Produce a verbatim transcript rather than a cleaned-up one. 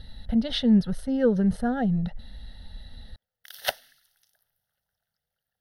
Conditions were sealed and signed.